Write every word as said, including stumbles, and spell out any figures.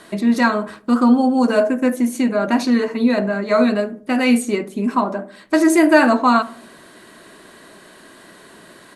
就是这样和和睦睦的、客客气气的，但是很远的、遥远的待在一起也挺好的。但是现在的话，